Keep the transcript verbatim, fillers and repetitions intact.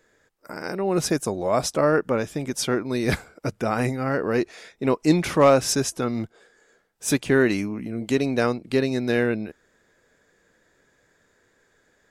I don't want to say it's a lost art, but I think it's certainly a dying art, right? You know, intra-system security, you know, getting down, getting in there and